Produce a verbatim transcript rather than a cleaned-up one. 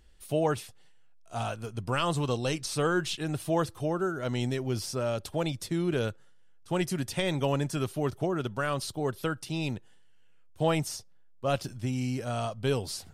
Fourth, uh, the, the Browns with a late surge in the fourth quarter. I mean, it was uh, twenty-two to ten going into the fourth quarter. The Browns scored thirteen points, but the uh, Bills